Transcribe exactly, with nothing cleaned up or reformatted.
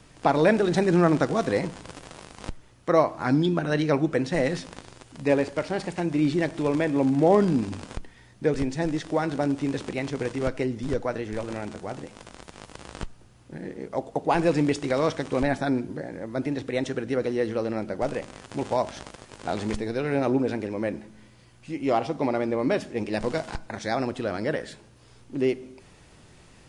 Parlem de l'incendi del noranta-quatre, però a mi m'agradaria que algú pensés de les persones que estan dirigint actualment el món dels incendis, quants van tindre experiència operativa aquell dia quatre de juliol del noranta-quatre? Eh, o, o quants dels investigadors que actualment estan, eh, van tindre experiència operativa aquell dia de juliol del noranta-quatre? Molt pocs. Els investigadors eren alumnes en aquell moment. Jo ara soc comandament de bombers, en aquella època arrossegava una motxilla de mangueres. Vull dir,